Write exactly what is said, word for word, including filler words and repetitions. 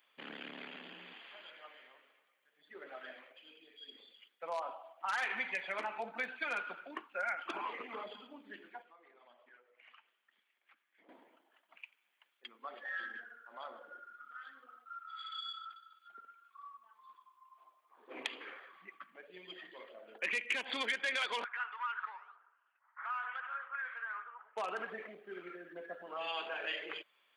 Però ah, mica c'era una compressione a questo punto, eh? A questo punto dice, cazzo la mia la macchina. È normale che la mano. Metti un docito con la calda. E che cazzo vuoi che tenga con la caldo, Marco? No, li metto nel fuori e te ne lo devo occupare, metti il cuffio e metti a fuoco. No, dai,